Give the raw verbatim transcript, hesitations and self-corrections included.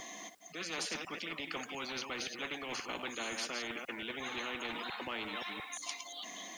This acid quickly decomposes by splitting off carbon dioxide and leaving behind an amine.